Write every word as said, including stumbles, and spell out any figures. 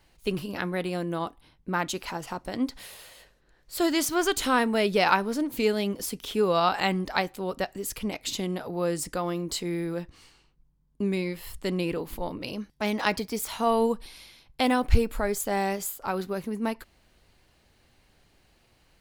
thinking I'm ready or not, magic has happened. So this was a time where, yeah, I wasn't feeling secure, and I thought that this connection was going to move the needle for me. And I did this whole N L P process. I was working with my